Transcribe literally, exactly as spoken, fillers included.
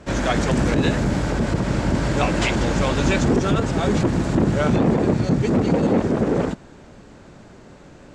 Dus kijk zo meteen, hè. Ja, dat is echt wel zo, dat is echt goed aan het huis. Ja.